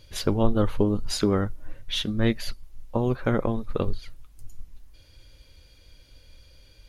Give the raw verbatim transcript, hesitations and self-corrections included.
She's a wonderful sewer. She makes all her own clothes.